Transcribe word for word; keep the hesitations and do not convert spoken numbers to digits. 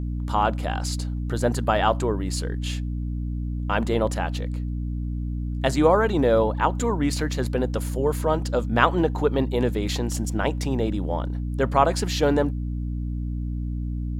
podcast presented by Outdoor Research. I'm Daniel Tachik. As you already know, Outdoor Research has been at the forefront of mountain equipment innovation since nineteen eighty-one. Their products have shown them